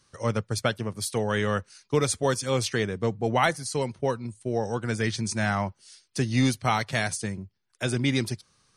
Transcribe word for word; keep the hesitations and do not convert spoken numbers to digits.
or the perspective of the story, or go to Sports Illustrated. But but why is it so important for organizations now to use podcasting as a medium to